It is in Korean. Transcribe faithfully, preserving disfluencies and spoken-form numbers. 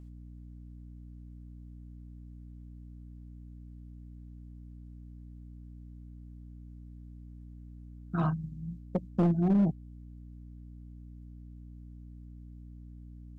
아, 그렇구나.